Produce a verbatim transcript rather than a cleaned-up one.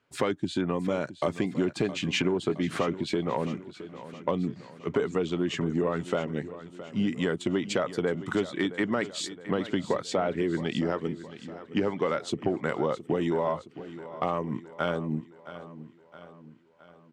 focusing on that, I think your attention should also be focusing on on a bit of resolution with your own family. You, you know, to reach out to them, because it, it makes makes me quite sad hearing that you haven't you haven't got that support network where you are, um, and